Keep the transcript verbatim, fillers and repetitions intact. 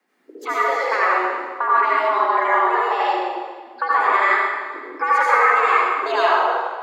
ฉันเกิดทันปาไพพรร้องไม่เป็นเข้าใจนะเพราะฉะนั้นเนี่ยเดี๋ยว